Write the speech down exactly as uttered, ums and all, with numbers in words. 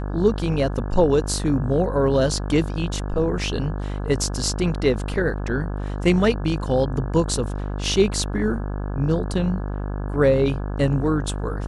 looking at the poets who more or less give each portion its distinctive character, they might be called the books of Shakespeare, Milton, Gray, and Wordsworth.